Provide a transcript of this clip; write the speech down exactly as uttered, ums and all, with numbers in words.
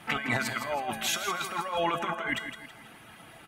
has evolved, so has the role of the road.